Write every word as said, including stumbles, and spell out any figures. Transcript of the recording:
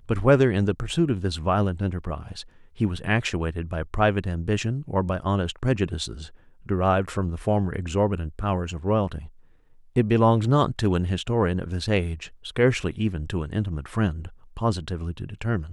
But whether in the pursuit of this violent enterprise he was actuated by private ambition or by honest prejudices derived from the former exorbitant powers of royalty, it belongs not to an historian of his age, scarcely even to an intimate friend, positively to determine.